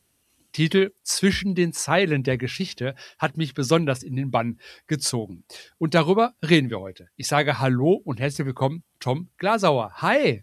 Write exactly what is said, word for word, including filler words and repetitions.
Titel Zwischen den Zeilen der Geschichte hat mich besonders in den Bann gezogen. Und darüber reden wir heute. Ich sage Hallo und herzlich willkommen, Tom Glasauer. Hi!